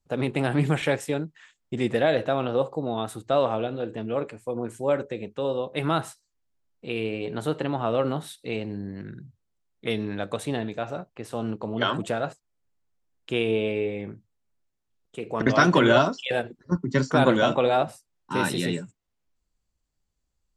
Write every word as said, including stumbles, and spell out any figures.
también tenga la misma reacción. Y literal, estaban los dos como asustados hablando del temblor, que fue muy fuerte, que todo. Es más, eh, nosotros tenemos adornos en, en la cocina de mi casa, que son como unas ¿Ya? cucharas, que, que cuando... ¿Pero están colgadas? Quedan, ¿Las cucharas están claro, colgadas? Están colgadas. Sí, ah, sí, ya, sí. ya.